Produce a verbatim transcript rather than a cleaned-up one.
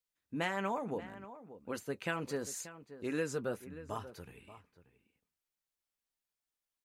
man or woman, man or woman was the Countess, was the Countess Elizabeth, Elizabeth Bathory. Bathory.